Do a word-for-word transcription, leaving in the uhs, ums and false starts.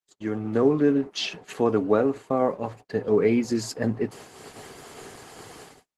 your knowledge for the welfare of the oasis and its